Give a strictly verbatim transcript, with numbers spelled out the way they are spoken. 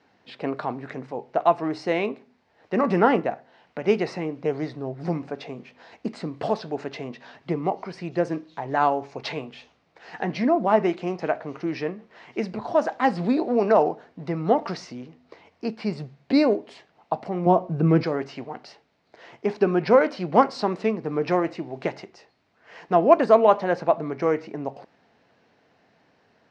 can come, you can vote. The other is saying, they're not denying that, but they're just saying there is no room for change. It's impossible for change. Democracy doesn't allow for change. And do you know why they came to that conclusion? It's because, as we all know, democracy, it is built upon what the majority want. If the majority wants something, the majority will get it. Now, what does Allah tell us about the majority in the Quran?